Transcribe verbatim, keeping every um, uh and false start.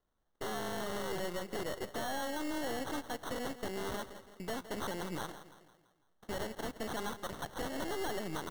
Uh, ya mira, está hablando de esas acciones seguidas de dos personas más. Si eran tres personas por acciones normales, hermano.